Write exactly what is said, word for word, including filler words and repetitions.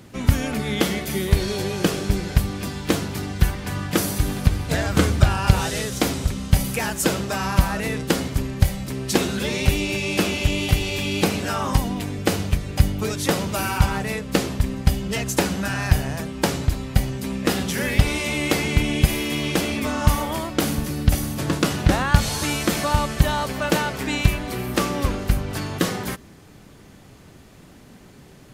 Everybody's got somebody to lean on. Put your body next to mine and dream on. I've been fucked up and I've been